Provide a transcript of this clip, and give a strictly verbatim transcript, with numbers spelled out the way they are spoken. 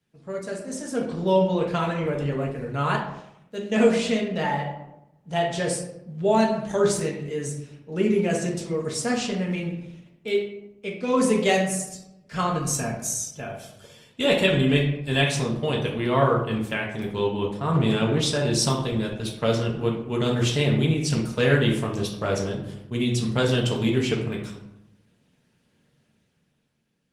protest. This is a global economy, whether you like it or not. The notion that that just one person is leading us into a recession, I mean, it it goes against common sense, Steph. Yeah, Kevin, you make an excellent point that we are, in fact, in a global economy, and I wish that is something that this president would, would understand. We need some clarity from this president. We need some presidential leadership when it